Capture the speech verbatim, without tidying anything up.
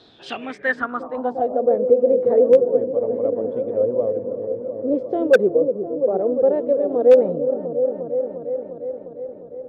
समस्ते समस्तिंक सहित बांटिकी खाइबो परंपरा बंचिकी रहिबो निश्चय बढ़िबो परंपरा केबे मरे नहीं।